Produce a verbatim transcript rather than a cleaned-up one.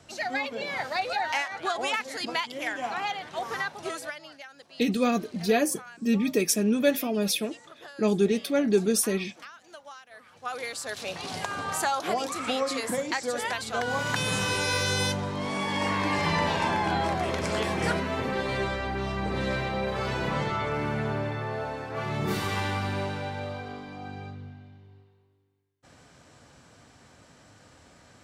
Right here, right here. Uh, well, we actually met here. Go ahead and open up. Who's running down the beach? Edward Diaz débute avec sa nouvelle formation lors de l'Étoile de Bessèges. While we were surfing. So Huntington Beach is extra special.